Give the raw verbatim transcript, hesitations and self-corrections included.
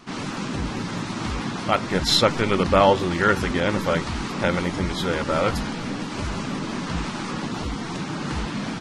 not get sucked into the bowels of the earth again if I have anything to say about it.